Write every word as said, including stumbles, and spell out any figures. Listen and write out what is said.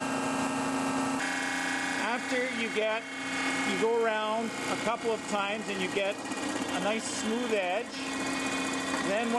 After you get, you go around a couple of times and you get a nice smooth edge, then